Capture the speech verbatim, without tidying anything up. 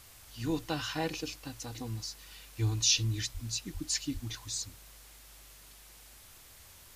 Юута хайрлалтай залуу нас юунд шинэ ертөнцийг үзэхийг үл хүснэ.